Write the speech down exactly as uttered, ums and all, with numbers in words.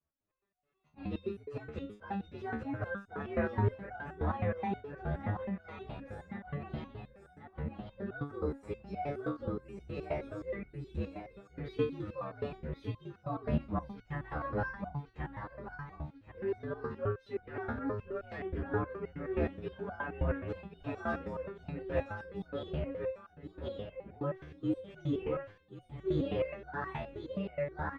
Here, here, here, here,